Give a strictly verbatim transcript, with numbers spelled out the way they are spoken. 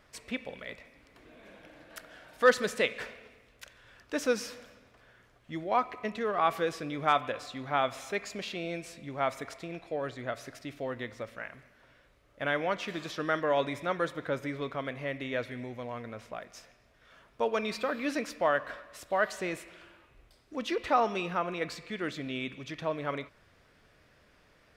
people made. First mistake. This is, you walk into your office and you have this. You have six machines, you have sixteen cores, you have sixty-four gigs of RAM. And I want you to just remember all these numbers because these will come in handy as we move along in the slides. But when you start using Spark, Spark says, would you tell me how many executors you need? Would you tell me how many